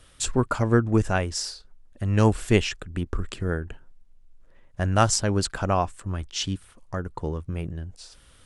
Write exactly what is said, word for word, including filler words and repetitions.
were covered with ice, and no fish could be procured, and thus I was cut off from my chief article of maintenance.